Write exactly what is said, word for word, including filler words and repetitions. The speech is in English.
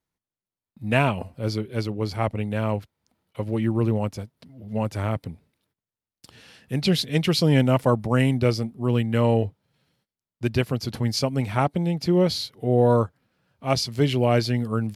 now as it, as it was happening now of what you really want to want to happen. Inter- interestingly enough, our brain doesn't really know the difference between something happening to us or us visualizing or